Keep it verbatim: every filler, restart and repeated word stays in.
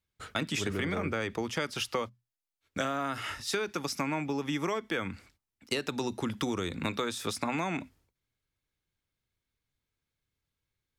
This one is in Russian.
античных времен, времен, да. И получается, что э, все это в основном было в Европе, и это было культурой. Ну, то есть в основном